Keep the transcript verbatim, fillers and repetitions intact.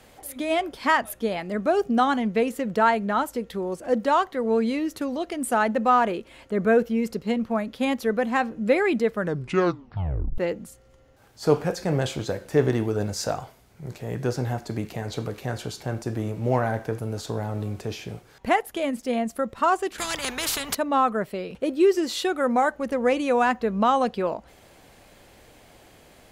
Scan, CAT scan. They're both non-invasive diagnostic tools a doctor will use to look inside the body. They're both used to pinpoint cancer, but have very different objectives. So P E T scan measures activity within a cell. Okay, it doesn't have to be cancer, but cancers tend to be more active than the surrounding tissue. P E T scan stands for positron emission tomography. It uses sugar marked with a radioactive molecule.